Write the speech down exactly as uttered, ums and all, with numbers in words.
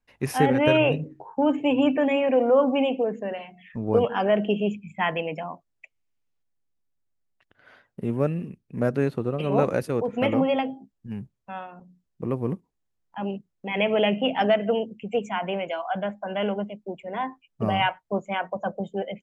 इससे अरे, बेहतर भाई। खुश ही तो नहीं हो रहे, लोग भी नहीं खुश हो रहे हैं। तुम वही। अगर किसी की शादी में जाओ, इवन मैं तो ये सोच रहा हूँ कि देखो, मतलब ऐसे होता। उसमें तो हेलो। मुझे लग हम्म। हाँ। बोलो बोलो। अब मैंने बोला कि अगर तुम किसी शादी में जाओ और दस पंद्रह लोगों से पूछो ना कि भाई हाँ। आप खुश हैं, आपको सब कुछ